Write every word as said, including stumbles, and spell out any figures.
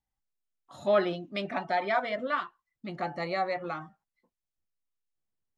Jolín, me encantaría verla, me encantaría verla.